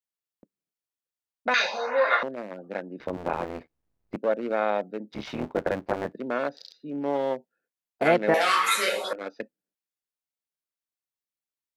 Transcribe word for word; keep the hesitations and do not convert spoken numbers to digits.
Beh, non ha grandi fondali, tipo arriva a venticinque trenta metri massimo, Eh, tranne però se una se